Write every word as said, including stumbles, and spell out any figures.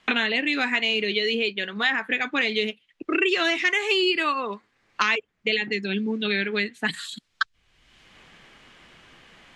carnaval de Río de Janeiro. Yo dije, yo no me voy a dejar fregar por él. Yo dije, Río de Janeiro. Ay, delante de todo el mundo, qué vergüenza.